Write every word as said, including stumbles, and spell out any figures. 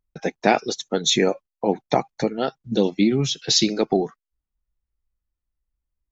Detectar l'expansió autòctona del virus a Singapur.